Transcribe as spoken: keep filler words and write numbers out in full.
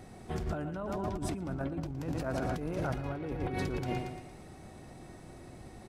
अर्नव और लूसी मनाली घूमने जा रहे थे आने वाले एपिसोड में।